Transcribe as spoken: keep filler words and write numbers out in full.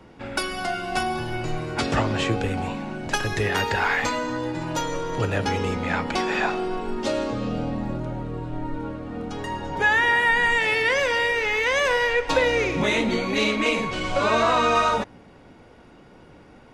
I promise you, baby, to the day I die, whenever you need me, I'll be there. Baby, when you need me, oh.